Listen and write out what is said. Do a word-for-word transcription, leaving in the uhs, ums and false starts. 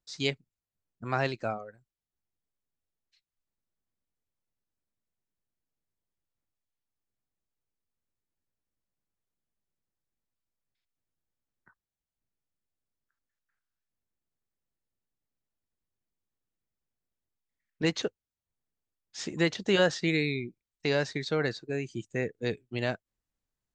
Sí, es más delicado, ¿verdad? De hecho, sí, de hecho te iba a decir, te iba a decir sobre eso que dijiste. Eh, mira.